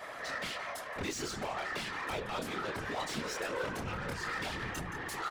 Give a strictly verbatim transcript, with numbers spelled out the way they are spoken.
This is why I argue that watching stand-up comedians